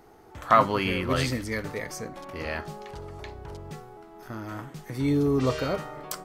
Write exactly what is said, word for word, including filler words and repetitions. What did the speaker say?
Probably, okay, we like... We just need to go to the exit. Yeah. Uh, if you look up...